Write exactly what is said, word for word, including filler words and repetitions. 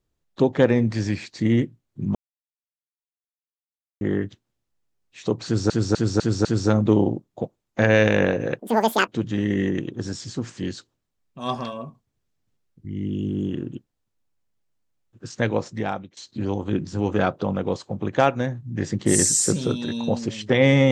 Estou querendo desistir, estou precisando, precisando, precisando é, desenvolver esse hábito de exercício físico. Aham. E esse negócio de hábitos, desenvolver, desenvolver hábito é um negócio complicado, né? Dizem que você precisa ter Sim. consistência.